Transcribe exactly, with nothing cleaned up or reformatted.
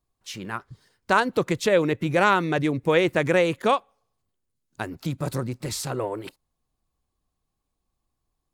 Cina. Tanto che c'è un epigramma di un poeta greco, Antipatro di Tessalonica,